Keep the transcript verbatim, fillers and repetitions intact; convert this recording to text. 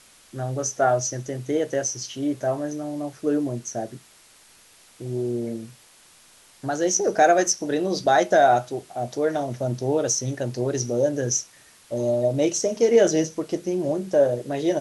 não gostava, assim, eu tentei até assistir e tal, mas não, não fluiu muito, sabe? E... Mas aí sim, o cara vai descobrindo uns baita atu ator, não, cantor, assim, cantores, bandas, é, meio que sem querer, às vezes, porque tem muita, imagina,